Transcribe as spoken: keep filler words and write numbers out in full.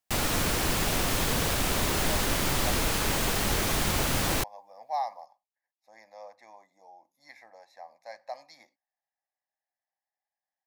和文化嘛，所以呢就有意识的想在当地